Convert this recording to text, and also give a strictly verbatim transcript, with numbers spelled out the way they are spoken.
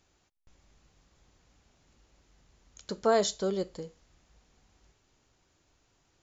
тупая что ли ты